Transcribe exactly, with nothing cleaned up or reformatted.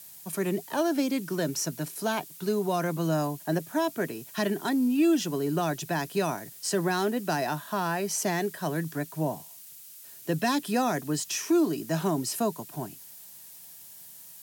offered an elevated glimpse of the flat blue water below, and the property had an unusually large backyard surrounded by a high sand-colored brick wall. The backyard was truly the home's focal point.